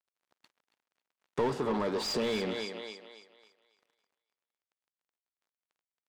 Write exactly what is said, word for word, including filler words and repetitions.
Both of them are the same.